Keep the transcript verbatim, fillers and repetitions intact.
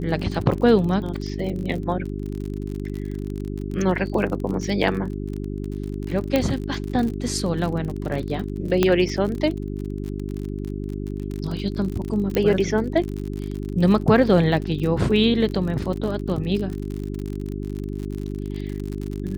La que está por Cuedumac. No sé, mi amor. No recuerdo cómo se llama. Creo que esa es bastante sola, bueno, por allá. ¿Bello Horizonte? No, yo tampoco me acuerdo. ¿Bello Horizonte? No me acuerdo, en la que yo fui y le tomé foto a tu amiga.